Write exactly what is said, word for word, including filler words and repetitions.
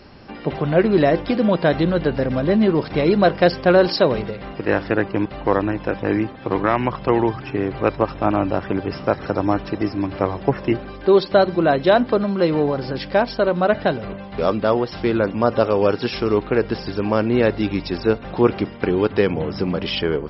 په کونړ ولایت کې د معتادینو د درملنې روغتیايي مرکز تړل شوی دی. په اخره کې کورنۍ تداوی پروګرام مخ ته وړو چې بدبختانه داخل بستر خدمات چې د زموږ توقف دي. د استاد ګلال جان په نوم له یو ورزشکار سره مرکه لرو. هم دا اوس فعلا ما دغه ورزش شروع کړی د زمانه یادېږي چې زه کور کې پریوت یم او زه مریض شوی وم.